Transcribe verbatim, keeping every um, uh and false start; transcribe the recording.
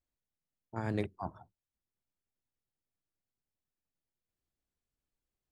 อ่านึกออกครับ